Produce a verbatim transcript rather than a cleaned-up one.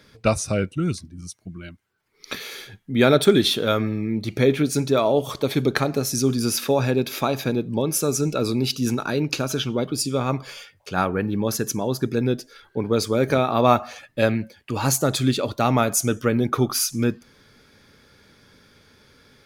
das halt lösen, dieses Problem. Ja, natürlich. Ähm, die Patriots sind ja auch dafür bekannt, dass sie so dieses Four-Headed, Five-Handed Monster sind, also nicht diesen einen klassischen Wide Receiver haben. Klar, Randy Moss jetzt mal ausgeblendet und Wes Welker, aber ähm, du hast natürlich auch damals mit Brandon Cooks, mit